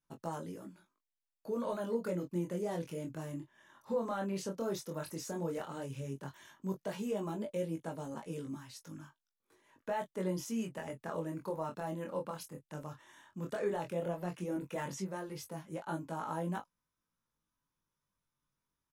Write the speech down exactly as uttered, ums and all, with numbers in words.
Paljon. Kun olen lukenut niitä jälkeenpäin, huomaan niissä toistuvasti samoja aiheita, mutta hieman eri tavalla ilmaistuna. Päättelen siitä, että olen kovapäinen opastettava, mutta yläkerran väki on kärsivällistä ja antaa aina